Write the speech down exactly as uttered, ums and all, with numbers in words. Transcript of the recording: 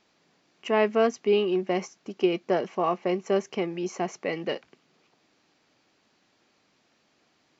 drivers being investigated for offences can be suspended